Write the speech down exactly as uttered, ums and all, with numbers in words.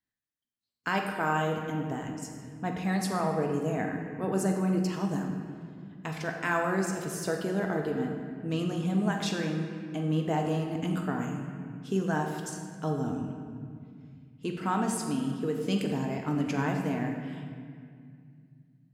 I cried and begged. My parents were already there. What was I going to tell them? After hours of a circular argument, mainly him lecturing and me begging and crying, he left alone. He promised me he would think about it on the drive there